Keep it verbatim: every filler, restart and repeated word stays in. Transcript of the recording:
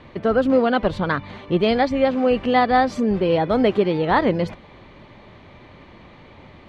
Todo es muy buena persona y tiene las ideas muy claras de a dónde quiere llegar en esto.